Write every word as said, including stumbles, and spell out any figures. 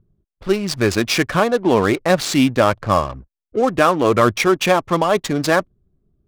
Please visit Shekinah Glory F C dot com or download our church app from iTunes app.